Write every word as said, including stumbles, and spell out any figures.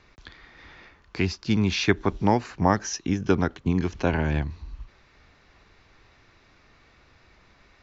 Кристине Щепетнов, Макс, издана книга вторая.